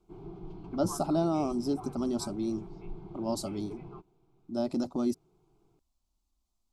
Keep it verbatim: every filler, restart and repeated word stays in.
بس حاليا انا نزلت تمانية وسبعين، اربعة وسبعين، ده كده كويس.